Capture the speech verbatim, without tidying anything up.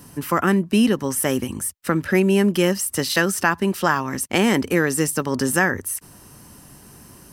for unbeatable savings, from premium gifts to show-stopping flowers and irresistible desserts.